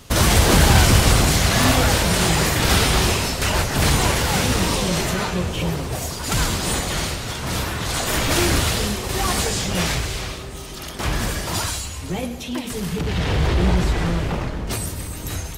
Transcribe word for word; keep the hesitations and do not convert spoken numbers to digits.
Red team's inhibitor has been destroyed.